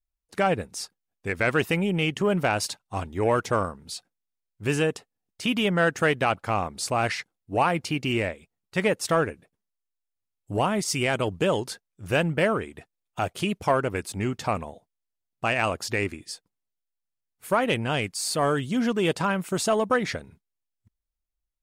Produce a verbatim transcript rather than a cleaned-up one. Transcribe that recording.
Guidance. They have everything you need to invest on your terms. Visit tdameritrade.com slash YTDA to get started. Why Seattle Built, Then Buried, a Key Part of Its New Tunnel, by Alex Davies. Friday nights are usually a time for celebration.